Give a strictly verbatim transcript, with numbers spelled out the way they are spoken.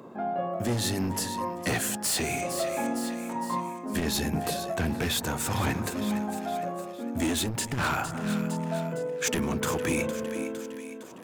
Wir sind F C. Wir sind dein bester Freund. Wir sind da. Stimm und Truppi.